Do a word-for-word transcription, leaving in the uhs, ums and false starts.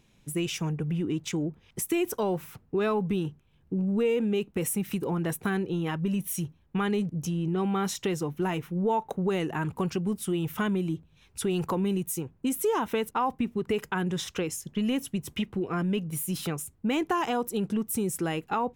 W H O, state of well-being wey make person fit understand im ability, manage the normal stress of life, work well and contribute to im family, to im community. E still affect how people take handle stress, relate with people and make decisions. Mental health include things like how